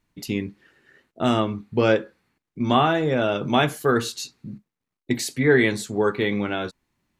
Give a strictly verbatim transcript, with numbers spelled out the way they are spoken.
eighteen. Um, but my uh, my first experience working when I was